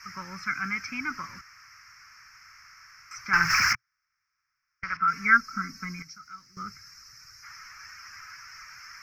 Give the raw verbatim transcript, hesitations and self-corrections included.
The goals are unattainable. Stuck about your current financial outlook